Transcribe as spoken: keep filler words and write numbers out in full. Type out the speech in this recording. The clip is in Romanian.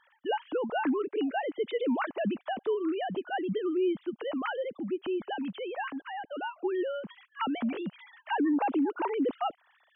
La sloganuri prin care se cere moartea dictatorului, adică a liderului suprem al Republicii Islamice Iran, Ayatollahul Khamenei, anunțat în care, de fapt,